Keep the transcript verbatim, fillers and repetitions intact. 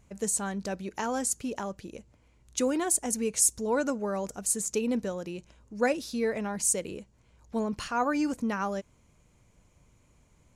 The Sun W L S P L P. Join us as we explore the world of sustainability right here in our city. We'll empower you with knowledge